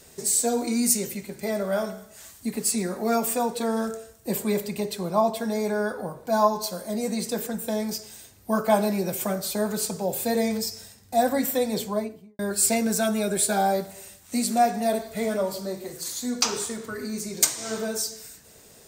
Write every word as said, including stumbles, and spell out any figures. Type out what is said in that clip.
It's so easy. If you can pan around, you can see your oil filter. If we have to get to an alternator or belts or any of these different things, work on any of the front serviceable fittings, everything is right here, same as on the other side. These magnetic panels make it super, super easy to service.